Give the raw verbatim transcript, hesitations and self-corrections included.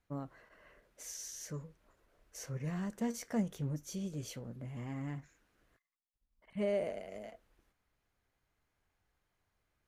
まあ、そ、そりゃあ確かに気持ちいいでしょうね。へえ。